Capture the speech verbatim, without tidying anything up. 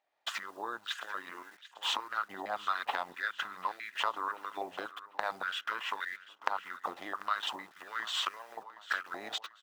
Few words for you, so that you and I can get to know each other a little bit, and especially, that you could hear my sweet voice, so, at least,